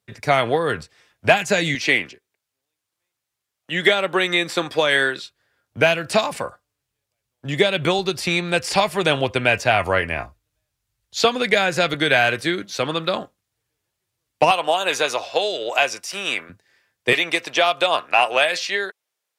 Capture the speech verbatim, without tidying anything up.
the kind words. That's how you change it. You got to bring in some players that are tougher. You got to build a team that's tougher than what the Mets have right now. Some of the guys have a good attitude. Some of them don't. Bottom line is, as a whole, as a team, they didn't get the job done. Not last year,